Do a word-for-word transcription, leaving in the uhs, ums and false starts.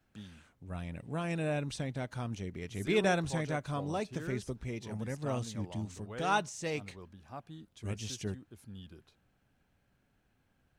B. Ryan at Ryan at Adam Sank dot com, J B at J B at Adam Sank dot com, like the Facebook page, and whatever else you do, for God's sake, we'll be happy to register if needed.